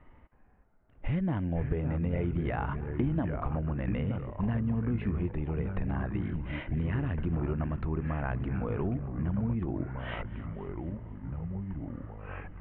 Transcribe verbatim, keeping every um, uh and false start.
Hena ng'ombe nene ya iria ina mukamo munene na nyondo icuhite irorete na thi. Ni ya rangi mwiru na maturi ma rangi mweru na mwiru.